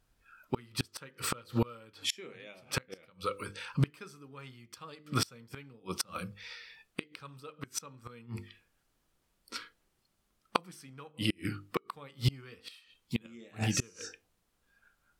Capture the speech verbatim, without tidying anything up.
where you just take the first word sure, yeah, the text yeah. comes up with. And because of the way you type the same thing all the time, it comes up with something obviously not you, but quite you-ish, you know, yes. when you do it.